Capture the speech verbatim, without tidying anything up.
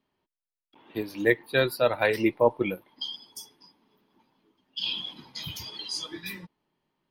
His lectures are highly popular.